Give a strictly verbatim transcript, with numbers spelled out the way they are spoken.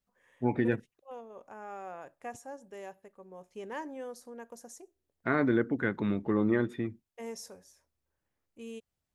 Como que ya. Rollo, ah, casas de hace como cien años o una cosa así. Ah, de la época como colonial, sí. Eso es.